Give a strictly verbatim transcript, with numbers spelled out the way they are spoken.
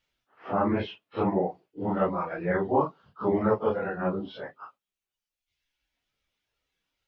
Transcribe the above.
Fa més temor una mala llegua que una pedregada en sec.